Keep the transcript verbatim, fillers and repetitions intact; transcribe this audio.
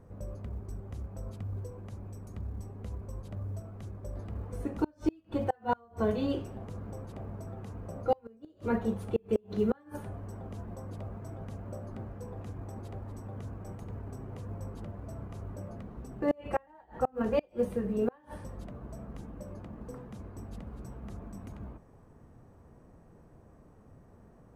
少し毛束を取り、ゴムに巻きつけていきます。上からゴムで結びます。